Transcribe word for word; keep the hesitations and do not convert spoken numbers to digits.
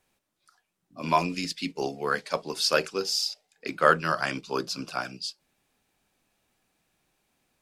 Among these people were a couple of cyclists, a gardener I employed sometimes.